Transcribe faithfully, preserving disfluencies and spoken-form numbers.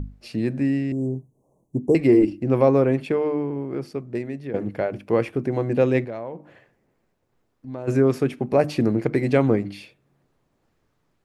Tido e, e peguei. E no Valorant eu, eu sou bem mediano, cara. Tipo, eu acho que eu tenho uma mira legal, mas eu sou tipo platina, nunca peguei diamante.